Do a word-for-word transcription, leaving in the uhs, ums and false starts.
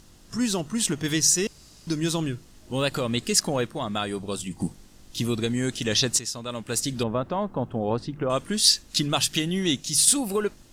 plus en plus le P V C de mieux en mieux. Bon d'accord, mais qu'est-ce qu'on répond à Mario Bros du coup? Qu'il vaudrait mieux qu'il achète ses sandales en plastique dans vingt ans quand on recyclera plus? Qu'il marche pieds nus et qu'il s'ouvre le